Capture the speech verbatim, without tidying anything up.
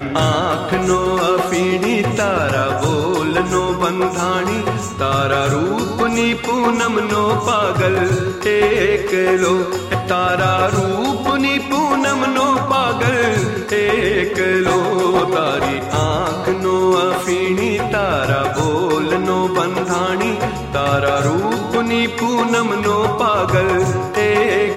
आँख नो अफीणी तारा बोल नो बंधाणी तारा रूपनी पूनम नो पागल एकलो तारा रूपनी पूनम नो पागल एकलो तारी आँख नो अफीणी तारा बोल नो बंधाणी तारा रूपनी पूनम नो पागल एक